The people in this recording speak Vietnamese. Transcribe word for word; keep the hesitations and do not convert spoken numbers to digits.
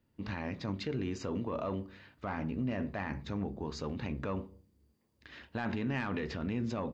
thái trong triết lý sống của ông và những nền tảng cho một cuộc sống thành công. Làm thế nào để trở nên giàu